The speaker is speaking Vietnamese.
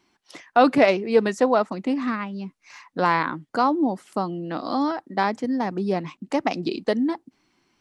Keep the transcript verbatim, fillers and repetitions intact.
OK, bây giờ mình sẽ qua phần thứ hai nha. Là có một phần nữa đó chính là bây giờ này, các bạn dị tính á